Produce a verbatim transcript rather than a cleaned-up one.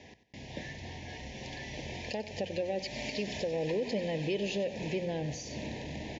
как торговать криптовалютой на бирже binance